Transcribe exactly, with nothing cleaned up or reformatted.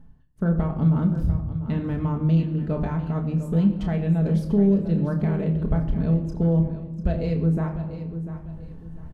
for about a month. And my mom made me go back, obviously. Tried another school. It didn't work out. I had to go back to my old school. But it was at